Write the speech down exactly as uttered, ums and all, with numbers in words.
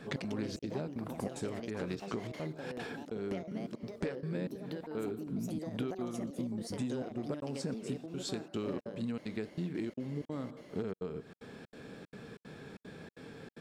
les EDAC, conservés à l'Escorial, euh, permet euh, de, disons, de balancer un petit peu cette euh, opinion négative et au moins euh,